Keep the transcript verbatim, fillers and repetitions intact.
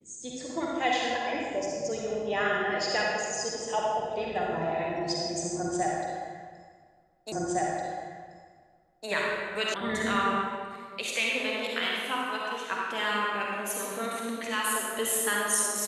Die Zukunft halt schon beeinflusst in so jungen Jahren, ne? Ich glaube, das ist so das Hauptproblem dabei eigentlich an diesem Konzept Konzept. Ja, wird und, Mhm. ähm, ich denke, wenn die einfach wirklich ab der bei uns so fünften Klasse bis dann zum